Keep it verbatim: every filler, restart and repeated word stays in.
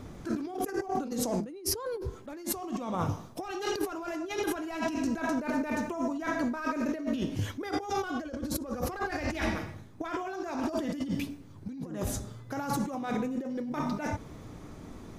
te moom seen bopp dañuy sonn dañuy sonn dañuy sonn Joma xool ñetti fan wala ñeenti fan yaa ngi ci dat dat dat togg yàq baagante dem kii mais boo màggale ba ci suba ga farata ga jeex na waa doo la nga am doo tey te ñibbi duñ ko def kalaasu Joma gi dañuy dem ne mbatt dak